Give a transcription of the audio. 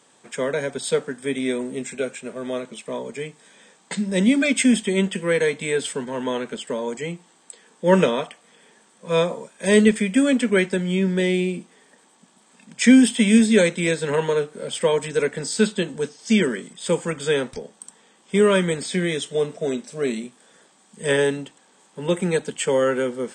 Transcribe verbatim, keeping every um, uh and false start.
chart. I have a separate video, Introduction to Harmonic Astrology. And you may choose to integrate ideas from harmonic astrology or not. Uh, and if you do integrate them, you may choose to use the ideas in harmonic astrology that are consistent with theory. So, for example, here I'm in Sirius one point three, and I'm looking at the chart of a